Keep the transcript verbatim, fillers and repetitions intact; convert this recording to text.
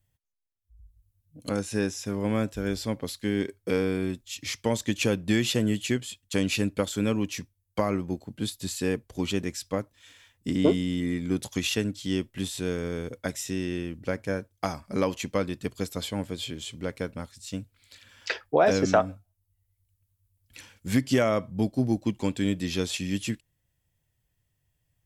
Ouais, c'est c'est vraiment intéressant parce que euh, tu- je pense que tu as deux chaînes YouTube. Tu as une chaîne personnelle où tu parles beaucoup plus de ces projets d'expat Hein? et l'autre chaîne qui est plus euh, axée Black Hat. Ah, là où tu parles de tes prestations en fait sur, sur Black Hat Marketing. Ouais, c'est Euh, ça. Vu qu'il y a beaucoup, beaucoup de contenu déjà sur YouTube,